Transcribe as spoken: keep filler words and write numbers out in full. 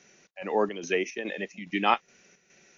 an organization. And if you do not